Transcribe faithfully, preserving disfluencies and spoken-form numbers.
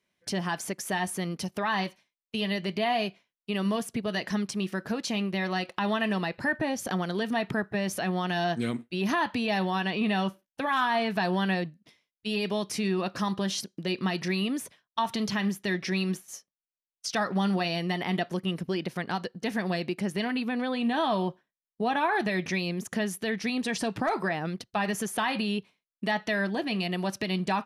to have success and to thrive. At the end of the day, you know, most people that come to me for coaching, they're like, I want to know my purpose. I want to live my purpose. I want to yep. be happy. I want to, you know, thrive. I want to be able to accomplish the, my dreams. Oftentimes their dreams start one way and then end up looking completely different, other, different way because they don't even really know what are their dreams because their dreams are so programmed by the society that they're living in and what's been indoctrinated